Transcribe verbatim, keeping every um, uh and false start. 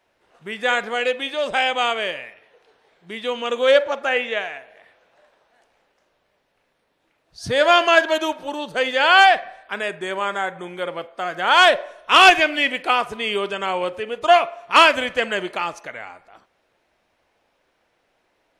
બીજા અઠવાડિયે બીજો સાહેબ આવે, બીજો મરઘો એ પતાઈ જાય. સેવામાં જ બધું પૂરું થઈ જાય અને દેવાના ડુંગર વધતા જાય. આ જ એમની વિકાસની યોજનાઓ હતી મિત્રો. આ જ રીતે એમને વિકાસ કર્યા હતા.